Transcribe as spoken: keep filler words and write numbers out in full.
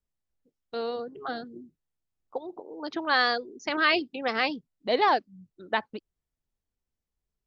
Ừ, nhưng mà cũng cũng nói chung là xem hay, phim này hay. Đấy là đặt vị-